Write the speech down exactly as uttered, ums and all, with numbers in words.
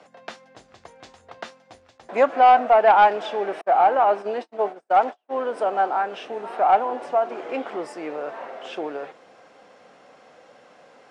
Wir planen bei der einen Schule für alle, also nicht nur Gesamtschule, sondern eine Schule für alle, und zwar die inklusive Schule.